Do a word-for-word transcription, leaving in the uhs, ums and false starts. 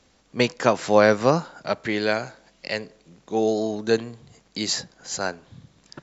Makeup Forever Aprilia and Golden East Sun